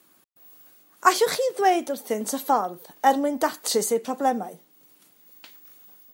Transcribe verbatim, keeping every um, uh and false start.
Allwch chi ddweud wrthynt y ffordd er mwyn datrys eu problemau?